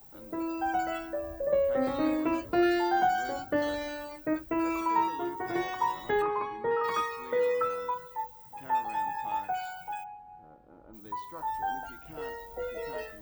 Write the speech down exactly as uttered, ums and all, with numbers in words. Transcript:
Structure, and if you can't, if you can't